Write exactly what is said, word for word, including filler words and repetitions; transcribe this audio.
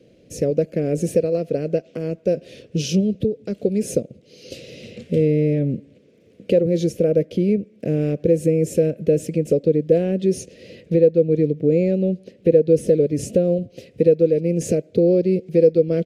da casa e será lavrada ata junto à comissão. É, quero registrar aqui a presença das seguintes autoridades: vereador Murilo Bueno, vereador Célio Aristão, vereador Leonine Sartori, vereador Marcos